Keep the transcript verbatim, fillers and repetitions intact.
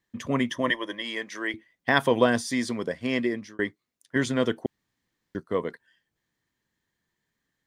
twenty twenty with a knee injury, half of last season with a hand injury. Here's another quote from Jurkovec.